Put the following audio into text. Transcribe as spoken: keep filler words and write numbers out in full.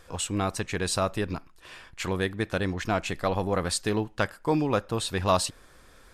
osmnáct set šedesát jedna. Člověk by tady možná čekal hovor ve stylu, tak komu letos vyhlásí